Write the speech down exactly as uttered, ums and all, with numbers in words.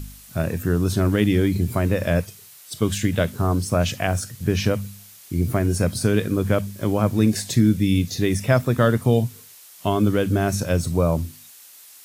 Uh, if you're listening on radio, you can find it at spokestreet.com slash askbishop. You can find this episode and look up, and we'll have links to the Today's Catholic article on the Red Mass as well.